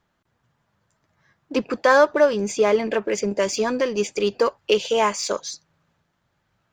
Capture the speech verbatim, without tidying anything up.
Diputado provincial en representación del distrito Ejea-Sos.